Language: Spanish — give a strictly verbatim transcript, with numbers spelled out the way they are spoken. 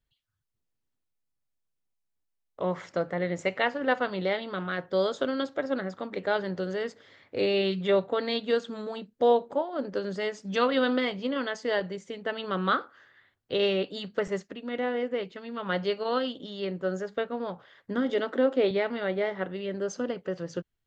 Uf, total, en ese caso es la familia de mi mamá, todos son unos personajes complicados, entonces eh, yo con ellos muy poco, entonces yo vivo en Medellín, en una ciudad distinta a mi mamá, eh, y pues es primera vez, de hecho mi mamá llegó y, y entonces fue como, no, yo no creo que ella me vaya a dejar viviendo sola y pues resulta